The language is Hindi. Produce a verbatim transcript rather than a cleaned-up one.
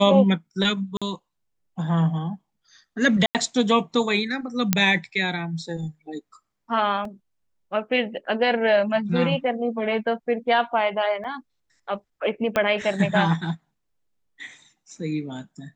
मतलब हाँ हाँ, मतलब डेस्क जॉब तो वही ना, मतलब बैठ के आराम से, लाइक। हाँ, और फिर अगर मजदूरी हाँ करनी पड़े तो फिर क्या फायदा है ना, अब इतनी पढ़ाई करने का। हाँ, सही बात है।